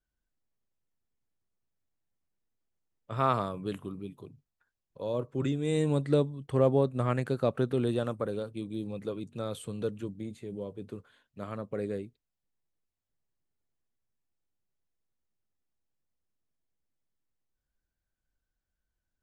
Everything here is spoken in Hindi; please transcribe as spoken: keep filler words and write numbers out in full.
हाँ हाँ बिल्कुल बिल्कुल। और पुरी में मतलब थोड़ा बहुत नहाने का कपड़े तो ले जाना पड़ेगा, क्योंकि मतलब इतना सुंदर जो बीच है वहाँ पे तो नहाना पड़ेगा ही।